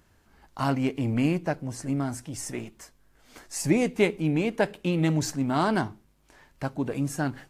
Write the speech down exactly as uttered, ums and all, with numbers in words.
Ali je imetak muslimanski svijet. Svijet je imetak i nemuslimana. Tako da insan